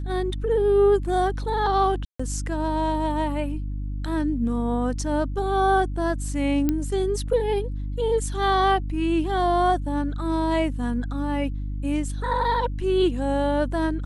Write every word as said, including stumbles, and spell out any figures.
and blue the cloudless sky, and not a bird that sings in spring is happier than I, than I, is happier than